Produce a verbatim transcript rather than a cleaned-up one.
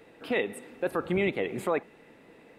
kids. That's for communicating. It's for like